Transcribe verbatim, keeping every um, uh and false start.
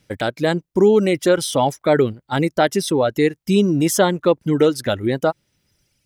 कार्टांतल्यान pro nature सौंफ काडून आनी ताचे सुवातेर तीन निसिन कप नूडल्स घालूं येता?